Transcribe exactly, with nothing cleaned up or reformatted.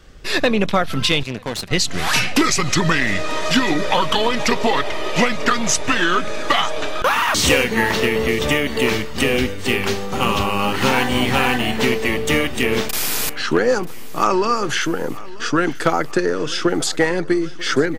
I mean, apart from changing the course of history. Listen to me! You are going to put Lincoln's beard back! Sugar do do do do do do. Aw, honey, honey, do do do do. Shrimp? I love shrimp. Shrimp cocktail, shrimp scampi, shrimp